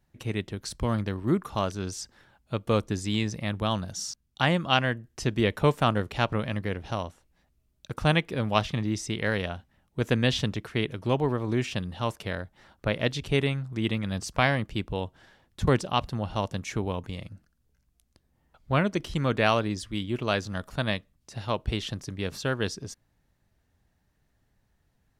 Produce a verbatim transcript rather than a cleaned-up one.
dedicated to exploring the root causes of both disease and wellness. I am honored to be a co-founder of Capital Integrative Health, a clinic in Washington, D C area with a mission to create a global revolution in healthcare by educating, leading, and inspiring people towards optimal health and true well-being. One of the key modalities we utilize in our clinic to help patients and be of service is